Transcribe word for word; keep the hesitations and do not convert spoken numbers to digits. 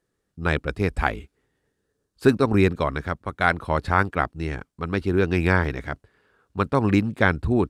ในประเทศไทยซึ่งต้องเรียนก่อนนะครับว่าการขอช้างกลับเนี่ยมันไม่ใช่เรื่องง่ายๆนะครับมันต้องลิ้นการทูต